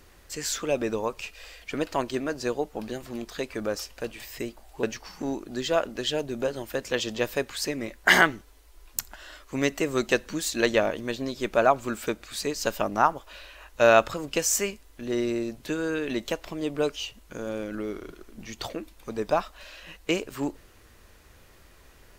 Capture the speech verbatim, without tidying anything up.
c'est sous la bedrock. Je vais mettre en game mode zéro pour bien vous montrer que bah c'est pas du fake ou quoi. Du coup déjà déjà de base en fait là j'ai déjà fait pousser, mais vous mettez vos quatre pouces, là il y a, imaginez qu'il n'y ait pas l'arbre, vous le faites pousser, ça fait un arbre. Euh, après vous cassez les deux, les quatre premiers blocs euh, le, du tronc au départ, et vous